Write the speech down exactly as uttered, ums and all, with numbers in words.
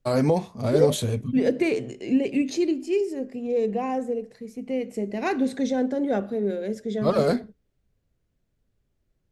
Carrément? Ah ouais, non, je savais pas. Le- t'es- Les utilities, qui est gaz, électricité, et cetera, de ce que j'ai entendu après, euh, est-ce que j'ai Ouais, entendu? ouais.